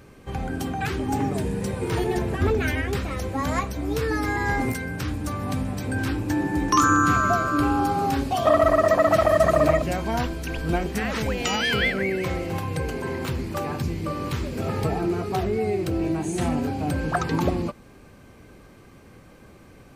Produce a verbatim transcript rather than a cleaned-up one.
Menang kucing kasih kasih apaan apa ini enaknya.